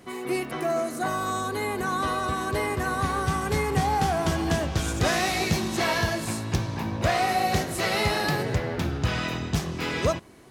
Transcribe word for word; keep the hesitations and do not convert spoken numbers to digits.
It goes on and on and on and on. Strangers waiting.